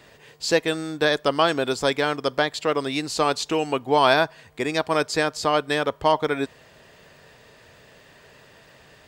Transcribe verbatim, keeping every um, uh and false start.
Second at the moment as they go into the back straight on the inside, Storm Maguire. Getting up on its outside now to pocket it.